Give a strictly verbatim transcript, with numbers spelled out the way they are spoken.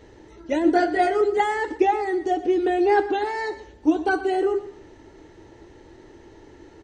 Yang tak terun jawabkan tapi mengapa ku tak terun